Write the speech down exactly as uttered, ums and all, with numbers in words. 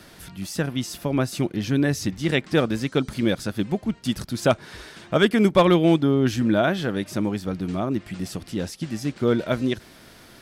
du service formation et jeunesse et directeur des écoles primaires. Ça fait beaucoup de titres tout ça. Avec eux, nous parlerons de jumelage avec Saint-Maurice-Val-de-Marne et puis des sorties à ski des écoles à venir.